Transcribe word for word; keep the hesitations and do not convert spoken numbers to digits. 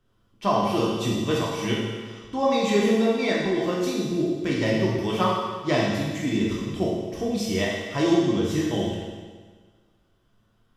照射九个小时，多名学生的面部和颈部被严重灼伤，眼睛剧烈疼痛、充血，还有恶心呕吐。